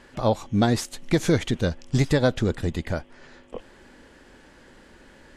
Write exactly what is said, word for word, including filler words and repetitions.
auch meist gefürchteter Literaturkritiker.